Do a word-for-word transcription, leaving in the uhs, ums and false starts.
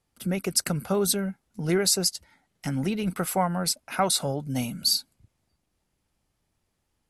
to make its composer, lyricist, and leading performers household names.